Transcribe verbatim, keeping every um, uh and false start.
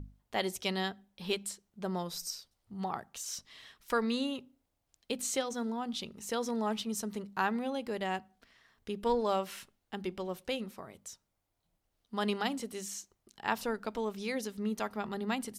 that is gonna hit the most marks. For me, it's sales and launching. Sales and launching is something I'm really good at. People love, and people love paying for it. Money mindset is, after a couple of years of me talking about money mindset,